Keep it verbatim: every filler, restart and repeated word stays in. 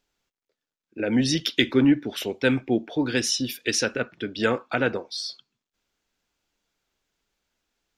La musique est connue pour son tempo progressif et s'adapte bien à la danse.